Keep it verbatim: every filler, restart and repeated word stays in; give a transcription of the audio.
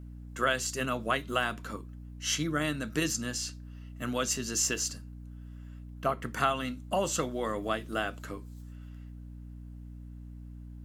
Dressed in a white lab coat, she ran the business and was his assistant. Doctor Powling also wore a white lab coat.